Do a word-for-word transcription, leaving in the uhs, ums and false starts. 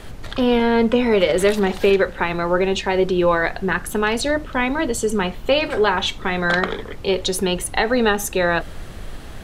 And there it is. There's my favorite primer. We're going to try the Dior Maximizer Primer. This is my favorite lash primer. It just makes every mascara